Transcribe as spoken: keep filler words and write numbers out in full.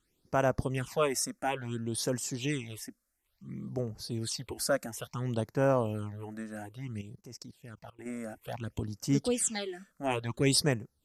pas la première fois et c'est pas le, le seul sujet. Et c'est, bon, c'est aussi pour ça qu'un certain nombre d'acteurs euh, l'ont déjà dit, mais qu'est-ce qu'il fait à parler, à faire de la politique ? De quoi il se mêle ? Voilà, de quoi il se mêle.